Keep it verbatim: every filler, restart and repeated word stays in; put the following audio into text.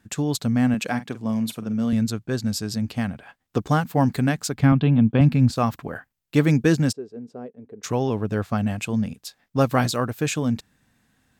tools to manage active loans for the millions of businesses in Canada. The platform connects accounting and banking software, giving businesses insight and control over their financial needs. Levrise Artificial Intelligence